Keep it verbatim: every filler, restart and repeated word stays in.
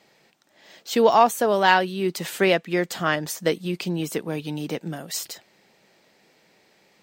She will also allow you to free up your time so that you can use it where you need it most.